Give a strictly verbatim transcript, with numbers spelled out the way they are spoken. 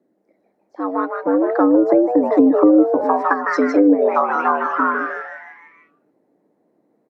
策劃本港精神健康服務發展未來路向